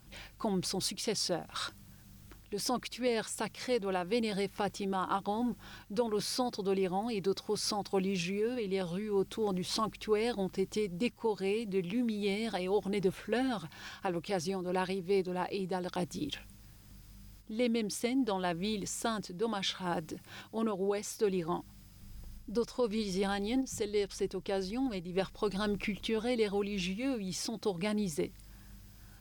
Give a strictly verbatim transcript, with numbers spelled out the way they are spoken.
comme son successeur. Le sanctuaire sacré de la vénérée Fatima à Rome, dans le centre de l'Iran et d'autres centres religieux et les rues autour du sanctuaire ont été décorées de lumières et ornées de fleurs à l'occasion de l'arrivée de la Eid al-Ghadir. Les mêmes scènes dans la ville sainte de Mashhad, au nord-ouest de l'Iran. D'autres villes iraniennes célèbrent cette occasion et divers programmes culturels et religieux y sont organisés.